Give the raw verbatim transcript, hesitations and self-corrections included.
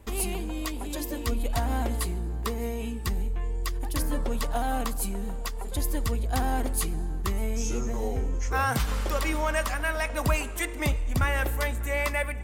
I trust the way you attitude, baby. I trust the way you attitude. I trust the way you attitude, baby. Uh, Toby wanna kinda like the way you treat me. You might have friends there and everything.